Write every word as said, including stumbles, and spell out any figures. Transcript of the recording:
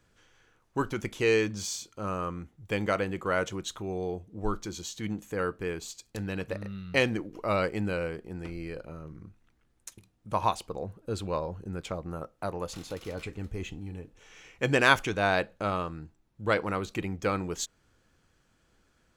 worked with the kids, um, then got into graduate school, worked as a student therapist, and then at the mm. end uh, in the in the um, the hospital as well, in the child and adolescent psychiatric inpatient unit. And then after that, um, right when I was getting done with